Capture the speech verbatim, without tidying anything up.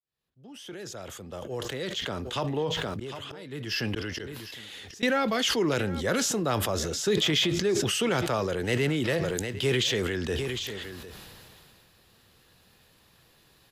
Bu süre zarfında ortaya çıkan tablo bir hayli düşündürücü. Zira başvuruların yarısından fazlası çeşitli usul hataları nedeniyle geri çevrildi.